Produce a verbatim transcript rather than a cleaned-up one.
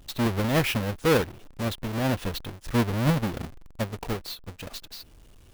to the national authority must be manifested through the medium of the courts of justice.